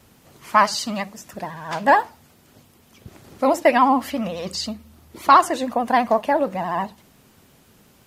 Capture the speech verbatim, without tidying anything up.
faixinha costurada. Vamos pegar um alfinete, fácil de encontrar em qualquer lugar.